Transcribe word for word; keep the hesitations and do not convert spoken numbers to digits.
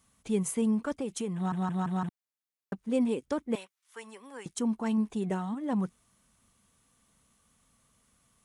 thiền sinh có thể chuyển hòa hòa hòa hòa liên hệ tốt đẹp với những người chung quanh thì đó là một